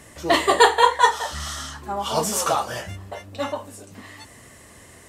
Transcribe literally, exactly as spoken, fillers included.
外すかね。